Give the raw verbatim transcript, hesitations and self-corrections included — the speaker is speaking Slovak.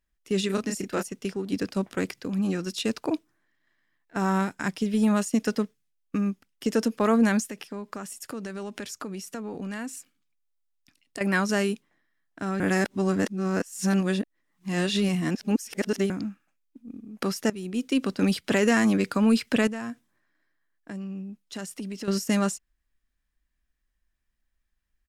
tie životné situácie tých ľudí do toho projektu hneď od začiatku. A, a keď vidím vlastne toto, keď toto porovnám s takou klasickou developerskou výstavou u nás, tak naozaj uh, bolo zaujímavé, že žije Hans musí postaví byty, potom ich predá, nevie komu ich predá. A časť tých bytov zostane vlastne